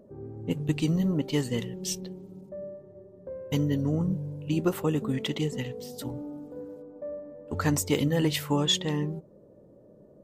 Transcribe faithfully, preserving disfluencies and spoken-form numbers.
Wir beginnen mit dir selbst. Wende nun liebevolle Güte dir selbst zu. Du kannst dir innerlich vorstellen,